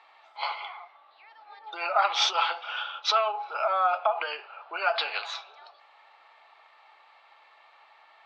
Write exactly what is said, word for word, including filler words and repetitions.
Yeah, I'm sorry. So, uh, update. We got tickets.